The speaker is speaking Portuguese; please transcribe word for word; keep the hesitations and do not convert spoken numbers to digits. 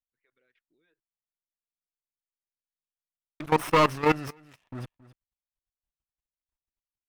quebrar as coisas. E você às vezes